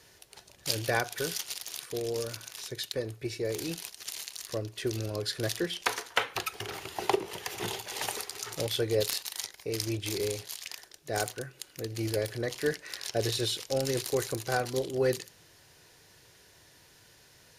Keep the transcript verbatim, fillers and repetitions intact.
adapter for six pin P C I E from two Molex connectors. Also get a V G A adapter, a D V I connector. Uh, this is only of course compatible with